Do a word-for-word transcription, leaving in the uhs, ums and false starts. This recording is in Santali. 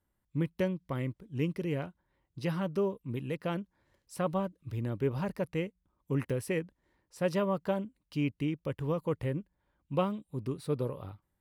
ᱢᱤᱫᱴᱟᱝ ᱯᱟᱭᱤᱯ ᱞᱤᱝᱠ ᱨᱮᱭᱟᱜ, ᱡᱟᱦᱟᱸ ᱫᱚ ᱢᱤᱫᱞᱮᱠᱟᱱ ᱥᱟᱵᱟᱫ ᱵᱷᱤᱱᱟᱹ ᱵᱮᱣᱦᱟᱨ ᱠᱟᱛᱮ ᱩᱞᱴᱟᱹ ᱥᱮᱫ ᱥᱟᱡᱟᱣᱟᱠᱟᱱ ᱠᱤᱼᱴᱤ ᱯᱟᱹᱴᱷᱩᱣᱟᱹ ᱠᱚᱴᱷᱮᱱ ᱵᱟᱝ ᱩᱫᱩᱜ ᱥᱚᱫᱚᱨᱚᱜᱼᱟ ᱾